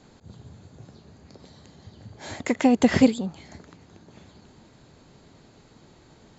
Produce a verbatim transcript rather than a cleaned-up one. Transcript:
какая то хрень